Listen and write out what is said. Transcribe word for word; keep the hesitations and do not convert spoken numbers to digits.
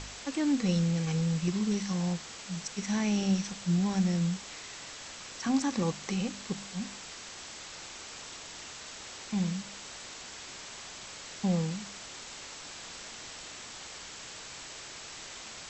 파견돼 있는 아니면 미국에서 지사에서 근무하는 상사들 어때? 보통? 응. 어.